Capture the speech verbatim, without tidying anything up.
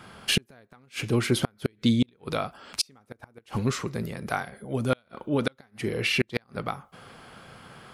是在当时都是算最第一流的，起码在它的成熟的年代，我的我的感觉是这样的吧。